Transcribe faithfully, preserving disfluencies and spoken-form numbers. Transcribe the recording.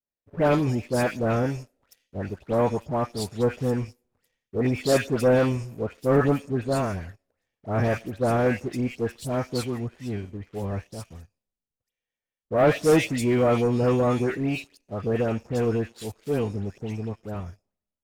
Come, he sat down, and the twelve apostles with him. Then he said to them, with fervent desire, I have desired to eat this Passover with you before I suffer. For I say to you, I will no longer eat of it until it is fulfilled in the kingdom of God.